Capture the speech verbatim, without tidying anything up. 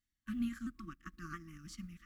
อันนี้คือตรวจอาการแล้วใช่ไหมคะ